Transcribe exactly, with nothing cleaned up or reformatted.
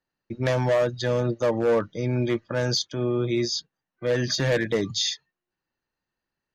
His nickname was "Jones the Vote" in reference to his Welsh heritage.